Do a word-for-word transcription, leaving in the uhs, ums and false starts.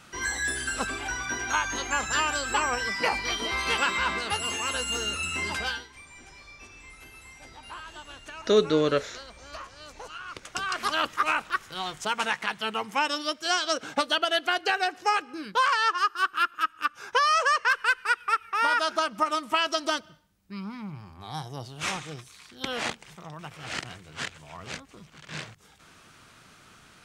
Тодоров. Somebody cut to them for the somebody for the fountain. But the problem for the Hmm.